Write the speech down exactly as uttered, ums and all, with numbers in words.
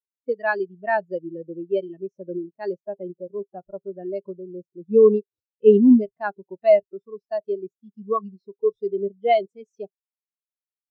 cattedrale di Brazzaville, dove ieri la messa domenicale è stata interrotta proprio dall'eco delle esplosioni, e in un mercato coperto sono stati allestiti luoghi di soccorso ed emergenza e si